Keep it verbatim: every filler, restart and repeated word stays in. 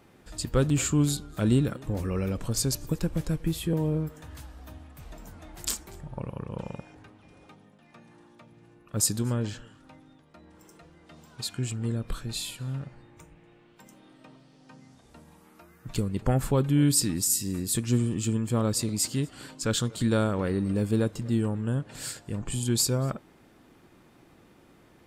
C'est pas des choses à l'île. Oh là là, la princesse, pourquoi t'as pas tapé sur... Euh... Oh là là. Ah, c'est dommage. Est-ce que je mets la pression? Ok, on n'est pas en fois deux. C'est ce que je, je viens de faire là, c'est risqué. Sachant qu'il a, ouais, il avait la T D E en main. Et en plus de ça...